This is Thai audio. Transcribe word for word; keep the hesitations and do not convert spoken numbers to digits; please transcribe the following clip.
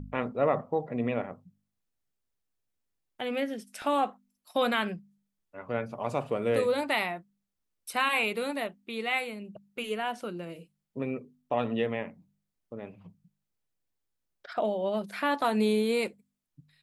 อ่าแล้วแบบพวกอนิเมะเหรอครับอนิเมะชอบโคนันอ่าคนนั้นอ๋อสอบสวนเลยดูตั้งแต่ใช่ดูตั้งแต่ปีแรกยันปีล่าสุดเลยมันตอนมันเยอะไหมอะคนนั้นโอ้ถ้าตอนนี้